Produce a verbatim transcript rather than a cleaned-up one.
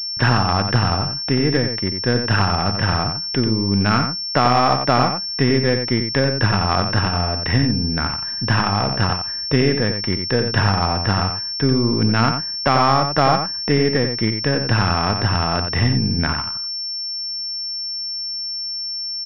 धा धा तेरकिट धा धा तूना ता ता तेरकिट धा धा धिन्ना धा धा तेरकिट धा धा तूना ता ता तेरकिट धा धा धिन्ना।